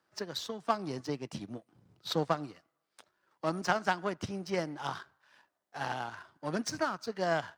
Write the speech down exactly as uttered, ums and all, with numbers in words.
这个说方言这个题目，说方言，我们常常会听见啊，呃，我们知道这个